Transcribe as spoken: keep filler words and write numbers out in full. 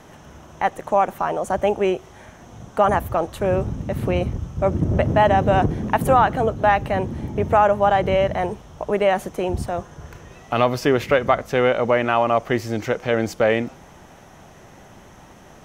at the quarterfinals. I think we gonna have gone through if we were a bit better, but after all I can look back and be proud of what I did and what we did as a team. So. And obviously we're straight back to it away now on our pre-season trip here in Spain.